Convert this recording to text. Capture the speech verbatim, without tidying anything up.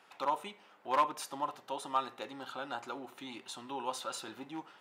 احترافي، ورابط استمارة التواصل معنا للتقديم من خلالنا هتلاقوه في صندوق الوصف اسفل الفيديو.